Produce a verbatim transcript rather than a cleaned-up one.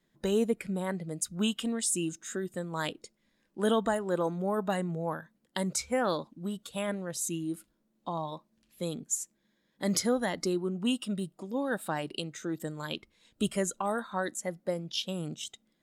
obey the commandments, we can receive truth and light, little by little, more by more, until we can receive all things. Until that day when we can be glorified in truth and light, because our hearts have been changed